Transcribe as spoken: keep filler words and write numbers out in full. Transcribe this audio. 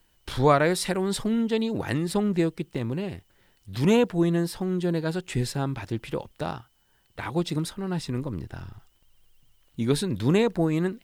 부활하여 새로운 성전이 완성되었기 때문에 눈에 보이는 성전에 가서 죄사함 받을 필요 없다라고 지금 선언하시는 겁니다. 이것은 눈에 보이는